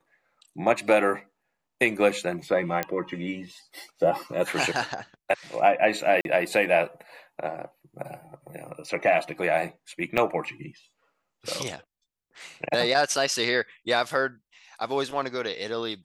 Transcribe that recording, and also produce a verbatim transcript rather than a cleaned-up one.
much better English than, say, my Portuguese. So that's for sure. I, I, I say that uh, uh, you know, sarcastically. I speak no Portuguese. So, yeah. Yeah. Uh, yeah, it's nice to hear. Yeah, I've heard. I've always wanted to go to Italy,